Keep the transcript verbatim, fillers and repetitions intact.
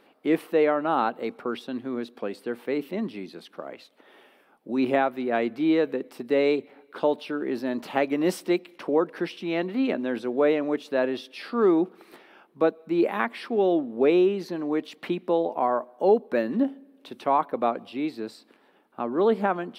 if they are not a person who has placed their faith in Jesus Christ. We have the idea that today culture is antagonistic toward Christianity, and there's a way in which that is true, but the actual ways in which people are open to talk about Jesus uh, really haven't